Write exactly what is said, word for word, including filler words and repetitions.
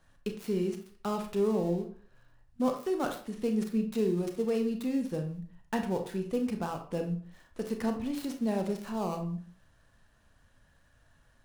It is, after all, not so much the things we do as the way we do them, and what we think about them, that accomplishes nervous harm.